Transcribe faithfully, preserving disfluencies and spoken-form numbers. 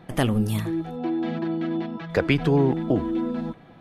Catalunya. Capítol u.